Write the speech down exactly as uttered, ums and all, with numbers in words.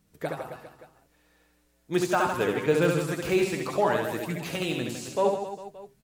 God. Let me stop there, because as was the case in Corinth, if you came and spoke